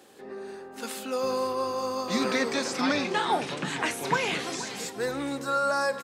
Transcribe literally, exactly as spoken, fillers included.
The floor. You did this to me? No, I swear. Spend the light.